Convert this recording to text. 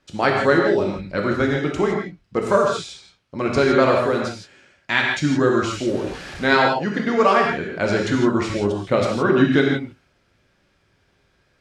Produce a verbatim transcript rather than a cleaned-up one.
Mike Vrabel, and everything in between. But first, I'm going to tell you about our friends at Two Rivers Ford. Now, you can do what I did as a Two Rivers Ford customer, and you can